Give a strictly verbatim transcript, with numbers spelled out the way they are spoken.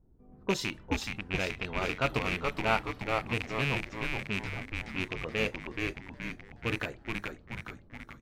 少しお聞きづらい点はあるかと思いますが、現地での雰囲気ということで、ご理解、ご理解、ご理解。